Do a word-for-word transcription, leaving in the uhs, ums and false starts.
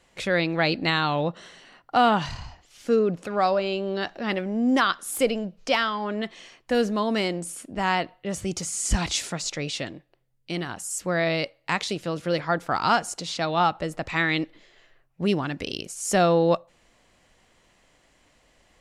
picturing right now, uh, food throwing, kind of not sitting down, those moments that just lead to such frustration in us, where it actually feels really hard for us to show up as the parent we want to be. So